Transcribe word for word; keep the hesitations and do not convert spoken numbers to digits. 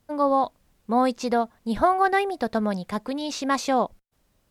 語をもう一度日本語の意味とともに確認しましょう。